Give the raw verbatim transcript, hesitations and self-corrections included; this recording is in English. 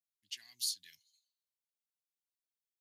jobs to do.